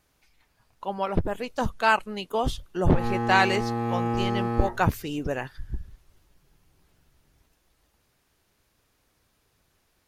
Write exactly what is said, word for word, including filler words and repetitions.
Como los perritos cárnicos, los vegetales contienen poca fibra.